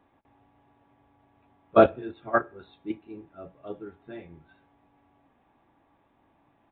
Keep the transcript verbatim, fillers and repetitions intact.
But his heart was speaking of other things.